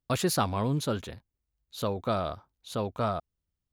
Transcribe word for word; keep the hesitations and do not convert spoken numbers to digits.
अशें सांबाळून चलचें, सवका सवका